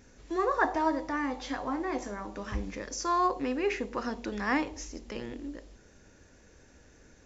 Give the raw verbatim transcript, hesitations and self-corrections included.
Mono Hotel that time I checked one night is around two hundred so maybe we should book her two nights you think